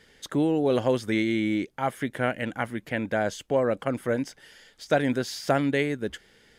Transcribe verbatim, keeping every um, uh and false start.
School will host the Africa and African Diaspora Conference starting this Sunday, the